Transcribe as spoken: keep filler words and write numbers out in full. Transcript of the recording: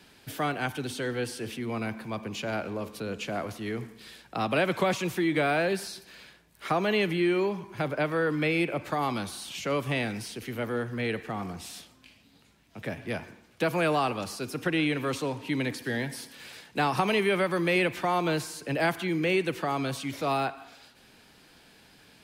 Front after the service, if you want to come up and chat, I'd love to chat with you. Uh, but I have a question for you guys. How many of you have ever made a promise? Show of hands if you've ever made a promise. Okay, yeah, definitely a lot of us. It's a pretty universal human experience. Now, how many of you have ever made a promise, and after you made the promise, you thought,